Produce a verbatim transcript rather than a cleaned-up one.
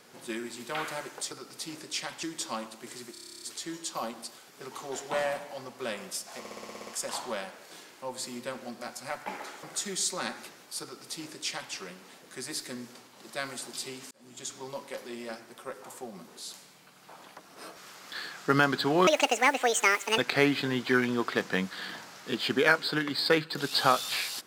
do is you don't want to have it so that the teeth are too tight, because if it's too tight it'll cause wear on the blades, excess wear. Obviously you don't want that to happen. Too slack so that the teeth are chattering, because this can damage the teeth and you just will not get the, uh, the correct performance. Remember to oil your clip as well before you start, and then occasionally during your clipping. It should be absolutely safe to the touch.